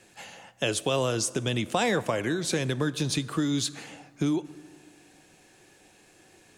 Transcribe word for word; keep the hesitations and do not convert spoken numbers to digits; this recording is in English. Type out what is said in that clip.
as well as the many firefighters and emergency crews who